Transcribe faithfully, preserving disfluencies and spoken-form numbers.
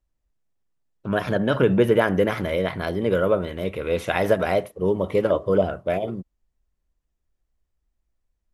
ما احنا بناكل البيتزا دي عندنا احنا ايه، احنا عايزين نجربها من هناك يا باشا، عايز ابقى قاعد في روما كده واكلها، فاهم؟